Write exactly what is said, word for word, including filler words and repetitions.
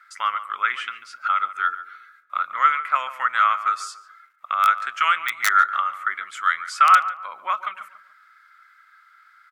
Islamic Relations out of their uh, Northern California office uh, to join me here on Freedom's Ring. Saad, uh, welcome to...